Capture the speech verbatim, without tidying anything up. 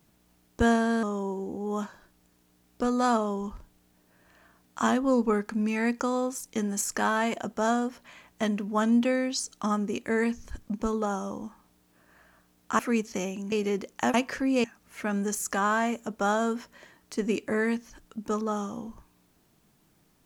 Below, below. I will work miracles in the sky above and wonders on the earth below. Everything created, I create from the sky above to the earth below.